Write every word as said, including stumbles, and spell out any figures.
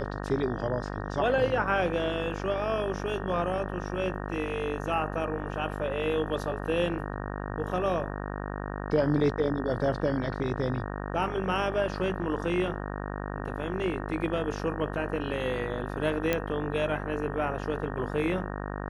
تتسلق وخلاص كده صح؟ ولا اي حاجه، شويه اه وشويه بهارات وشويه آه، زعتر ومش عارفه ايه وبصلتين وخلاص. تعمل ايه تاني بقى؟ بتعرف تعمل اكل ايه تاني؟ بعمل معاها بقى شويه ملوخيه، انت فاهمني، تيجي بقى بالشوربه بتاعت ال- الفراخ ديت، تقوم جاي رايح نازل بقى على شويه الملوخيه،